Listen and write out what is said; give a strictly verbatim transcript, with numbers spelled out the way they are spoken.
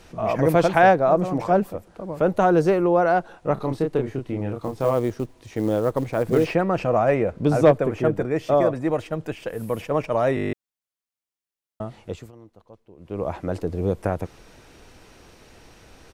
آه ما فيهاش حاجه اه مش مخالفه طبعا. فانت لازق له ورقه رقم ستة بيشوط يمين، رقم سبعة بيشوط شمال، رقم مش عارف ايه، برشامه شرعيه بالظبط، برشامه الغش كده، بس دي برشامه الش... البرشامه شرعيه. يا شوف انا انتقدته قلت له احمال التدريبيه بتاعتك